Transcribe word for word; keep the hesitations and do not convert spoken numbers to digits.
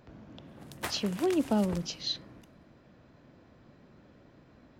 чего не получишь.